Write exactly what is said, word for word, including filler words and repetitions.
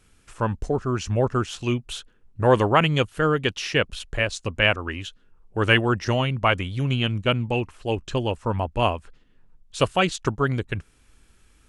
from Porter's mortar sloops, nor the running of Farragut's ships past the batteries, where they were joined by the Union gunboat flotilla from above, sufficed to bring the